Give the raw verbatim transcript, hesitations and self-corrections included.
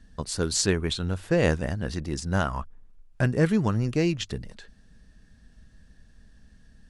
not so serious an affair then as it is now, and everyone engaged in it.